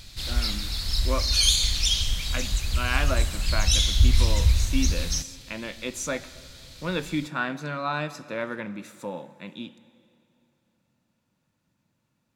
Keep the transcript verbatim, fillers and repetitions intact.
Um, well, I, I like the fact that the people see this, and it's like one of the few times in their lives that they're ever going to be full and eat